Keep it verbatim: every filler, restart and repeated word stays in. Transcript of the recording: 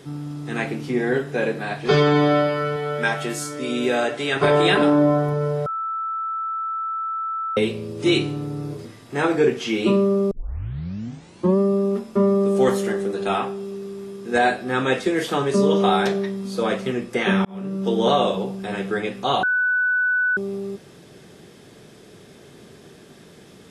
and I can hear that it matches matches the uh, D on my piano. A, D. Now we go to G, the fourth string from the top. That now my tuner's telling me it's a little high, so I tune it down below and I bring it up.